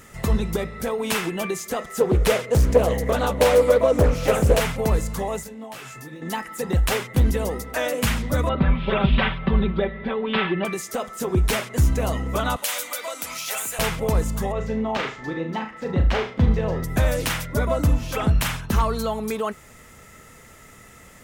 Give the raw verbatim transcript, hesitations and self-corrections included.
Only get pay we, we know they stop till we get the stuff. Burna Boy revolution. S L boys causing noise. We didn't knock to the open door. Hey, revolution. Only get pay we, we know they stop till we get the stuff. Burna Boy revolution. S L boys causing noise. We didn't knock to the open door. Hey, revolution. How long me don't